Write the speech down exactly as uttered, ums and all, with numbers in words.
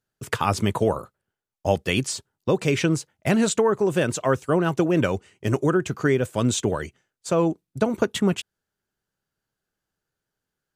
with cosmic horror. All dates, locations, and historical events are thrown out the window in order to create a fun story, so don't put too much